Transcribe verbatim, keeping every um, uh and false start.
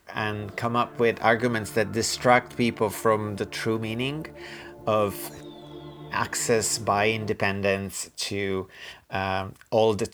and come up with arguments that distract people from the true meaning of access by independents to um, all the